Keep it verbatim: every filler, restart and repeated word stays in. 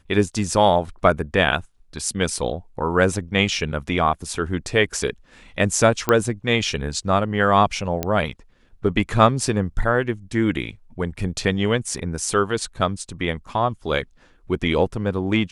It is dissolved by the death, dismissal, or resignation of the officer who takes it, and such resignation is not a mere optional right, but becomes an imperative duty when continuance in the service comes to be in conflict with the ultimate allegiance